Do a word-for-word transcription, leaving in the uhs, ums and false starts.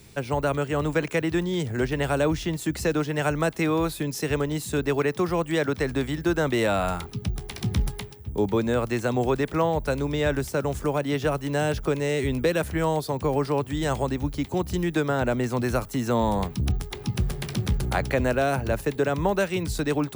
La gendarmerie en Nouvelle-Calédonie. Le général Aouchine succède au général Mathéos. Une cérémonie se déroulait aujourd'hui à l'hôtel de ville de Dimbéa. Au bonheur des amoureux des plantes, à Nouméa, le salon Floralier Jardinage connaît une belle affluence encore aujourd'hui. Un rendez-vous qui continue demain à la Maison des Artisans. À Canala, la fête de la mandarine se déroule